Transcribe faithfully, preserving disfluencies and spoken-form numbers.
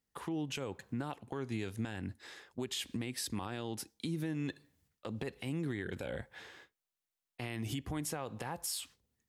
cruel joke, not worthy of men, which makes Mild even a bit angrier there. And he points out that's